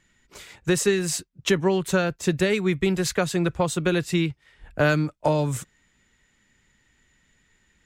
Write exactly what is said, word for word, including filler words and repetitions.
This is Gibraltar Today. We've been discussing the possibility um, of